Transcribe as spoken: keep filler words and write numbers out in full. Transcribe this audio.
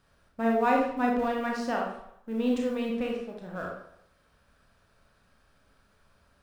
My wife, my boy, and myself, we mean to remain faithful to her.